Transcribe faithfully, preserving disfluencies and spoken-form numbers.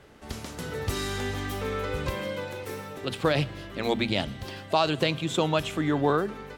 Let's pray and we'll begin. Father, thank you so much for your word.